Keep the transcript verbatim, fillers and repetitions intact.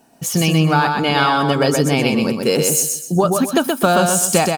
listening right now and they're resonating with this, what's like the first step